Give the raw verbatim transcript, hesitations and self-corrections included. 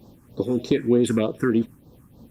The whole kit weighs about thirty